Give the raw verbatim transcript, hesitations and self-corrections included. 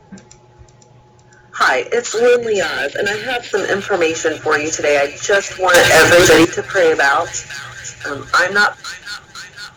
Hi, it's Lynn Liaz, and I have some information for you today I just want everybody to pray about. Um, I'm not